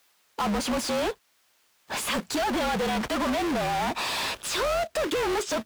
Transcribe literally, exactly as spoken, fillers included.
あ、もしもし？さっきは電話出なくてごめんね。ちょっとゲームしちゃっ